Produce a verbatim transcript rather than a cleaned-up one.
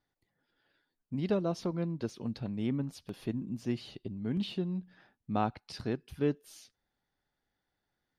Niederlassungen des Unternehmens befinden sich in München, Marktredwitz,